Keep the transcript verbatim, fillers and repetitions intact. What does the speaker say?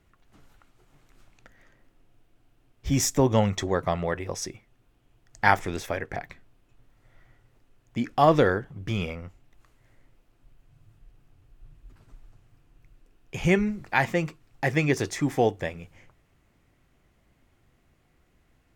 he's still going to work on more D L C after this fighter pack. The other being him, I think I think it's a twofold thing.